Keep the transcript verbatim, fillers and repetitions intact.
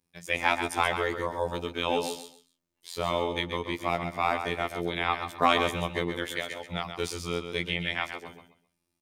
if they have the tiebreaker over the Bills. So they both be five and five. They'd have to win out. It probably doesn't look good with their schedule. No, this is a, the game they have to win.